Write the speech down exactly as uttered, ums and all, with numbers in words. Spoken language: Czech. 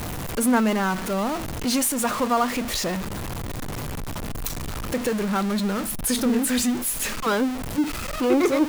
Znamená to, že se zachovala chytře. Tak to je druhá možnost. Chceš tomu něco říct? Ne.